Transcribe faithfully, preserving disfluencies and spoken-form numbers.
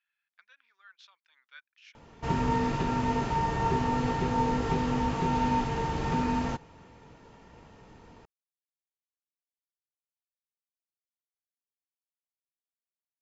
And then he learned something that